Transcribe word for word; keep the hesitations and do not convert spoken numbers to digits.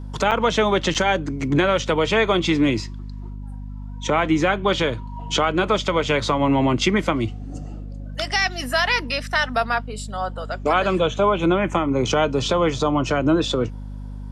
دختر باشه اون بچه، شاید نداشته باشه، یکان چیز نیست، شاید ایزک باشه، شاید نداشته باشه یک سامان مامان. چی میفهمی؟ دیگه میذاره گفتر به ما پیشنهاد داده، شاید هم داشته باشه، نمیفهم دیگه، شاید داشته باشه سامان، شاید نداشته باشه.